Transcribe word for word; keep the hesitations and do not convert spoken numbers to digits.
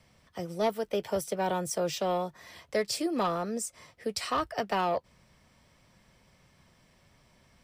I love what they post about on social. They're two moms who talk about